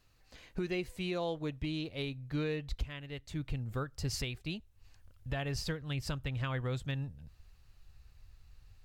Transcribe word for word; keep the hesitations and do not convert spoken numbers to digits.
who they feel would be a good candidate to convert to safety. That is certainly something Howie Roseman